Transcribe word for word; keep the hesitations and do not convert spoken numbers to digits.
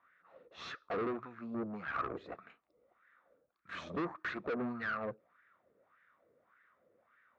s olivovými hluzemi. Vzduch připomínal